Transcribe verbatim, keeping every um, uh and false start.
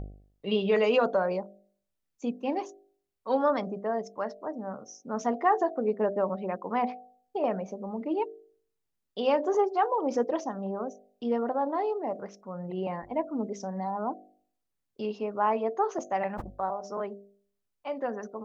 Y yo le digo todavía, si tienes un momentito después, pues nos, nos alcanzas porque creo que vamos a ir a comer. Y ella me dice como que ya. Y entonces llamo a mis otros amigos y de verdad nadie me respondía. Era como que sonaba y dije, vaya, todos estarán ocupados hoy. Entonces, como